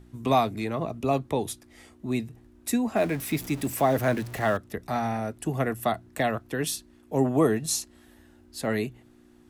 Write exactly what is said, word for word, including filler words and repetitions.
blog, you know, a blog post with two hundred fifty to five hundred character, uh, two hundred fa- characters or words, sorry,